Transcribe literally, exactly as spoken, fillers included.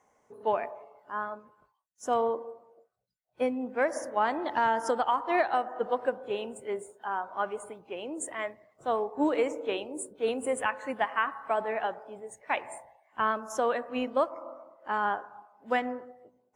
four. Um, so in verse one, uh, so the author of the book of James is um, obviously James. And so who is James? James is actually the half-brother of Jesus Christ. Um, so if we look, uh, when